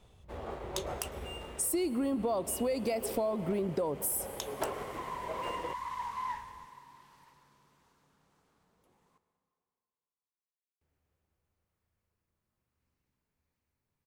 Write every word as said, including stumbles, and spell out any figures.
see green box wey get four green dots.